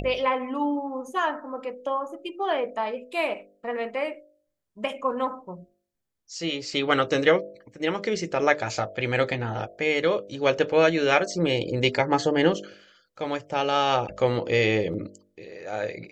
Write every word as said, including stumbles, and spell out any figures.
este, la luz, ¿sabes? Como que todo ese tipo de detalles que realmente desconozco. Sí, sí, bueno, tendríamos, tendríamos que visitar la casa, primero que nada, pero igual te puedo ayudar si me indicas más o menos cómo está la, cómo, eh, eh, a-